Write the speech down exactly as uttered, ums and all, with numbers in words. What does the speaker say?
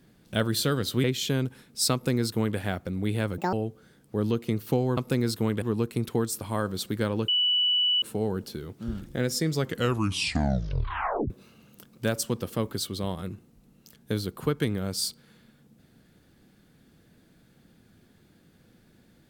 Every service, we something is going to happen. We have a goal. We're looking forward. Something is going to. We're looking towards the harvest. We got to look forward to, mm. and it seems like every service, that's what the focus was on. It was equipping us